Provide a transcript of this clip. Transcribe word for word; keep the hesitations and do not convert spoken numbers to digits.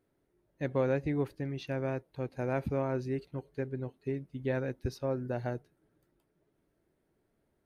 عبارتی گفته میشود تا طرف را از یک نقطه به نقطه دیگر اتصال دهد